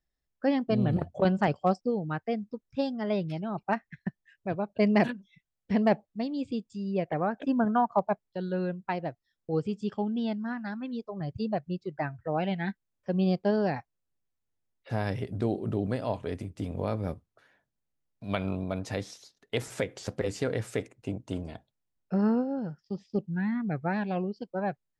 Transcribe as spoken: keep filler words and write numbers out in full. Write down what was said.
ก็ยังเป็นเหมือนแบบคอืมนใส่คอสตูมมาเต้นตุ๊บเท่งอะไรอย่างเงี้ยนึกออกปะแบบว่าเป็นแบบเป็นแบบไม่มีซีจีอ่ะแต่ว่าที่เมืองนอกเขาแบบเจริญไปแบบโหซีจีเขาเนียนมากนะไม่มีตรงไหนที่แบบมีจุดด่างพร้อยเลยนะเทอร์มินาเตอร์อ่ะใช่ดูดูไม่ออกเลยจริงๆว่าแบบมันมันใช้เอฟเฟกต์สเปเชียลเอฟเฟกต์จริงๆอ่ะเออสุดๆมากแบบว่าเรารู้สึกว่าแบบ